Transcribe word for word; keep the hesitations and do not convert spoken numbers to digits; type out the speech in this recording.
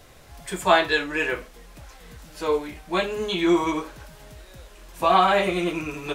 to find the rhythm. So when you find